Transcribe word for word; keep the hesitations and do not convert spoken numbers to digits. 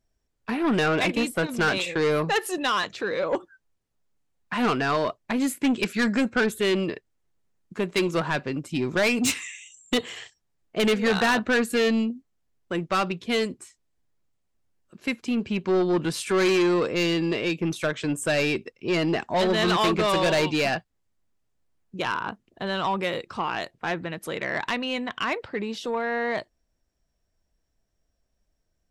I don't know. I, I guess that's not names. True. That's not true. I don't know. I just think if you're a good person, good things will happen to you, right? And if you're yeah. a bad person, like Bobby Kent, fifteen people will destroy you in a construction site, and all and of them I'll think go, it's a good idea. Yeah, and then I'll get caught five minutes later. I mean, I'm pretty sure